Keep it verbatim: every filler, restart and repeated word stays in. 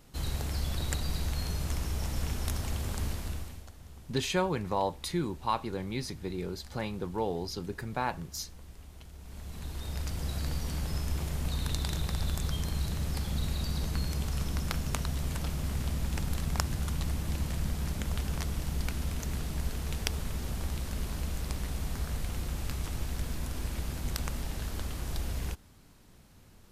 The show involved two popular music videos playing the roles of the combatants.